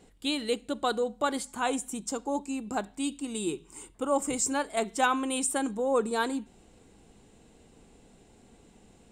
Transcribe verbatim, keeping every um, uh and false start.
के रिक्त पदों पर स्थायी शिक्षकों की भर्ती के लिए प्रोफेशनल एग्जामिनेशन बोर्ड यानी